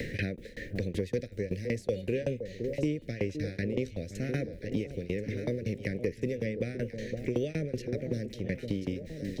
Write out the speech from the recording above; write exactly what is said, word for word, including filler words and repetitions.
นะครับเดี๋ยวผมจะช่วยตักเตือนให้ส่วนเรื่องที่ไปช้านี้ขอทราบละเอียดกว่านี้นะครับว่ามันเหตุการณ์เกิดขึ้นยังไงบ้างหรือว่ามันช้าประมาณกี่นาที